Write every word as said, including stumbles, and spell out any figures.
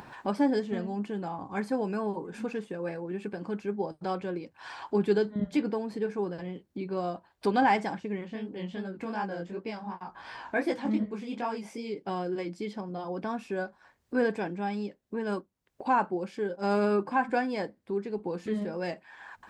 我现在学的是人工智能，而且我没有硕士学位，我就是本科直博到这里。我觉得这个东西就是我的一个，总的来讲是一个人生人生的重大的这个变化，而且它这个不是一朝一夕呃累积成的。我当时为了转专业，为了跨博士呃跨专业读这个博士学位。